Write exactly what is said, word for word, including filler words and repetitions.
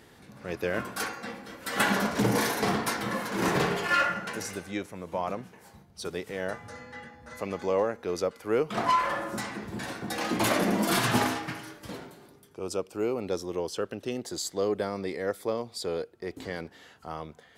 right there. This is the view from the bottom. So the air from the blower goes up through, goes up through and does a little serpentine to slow down the airflow so it can um,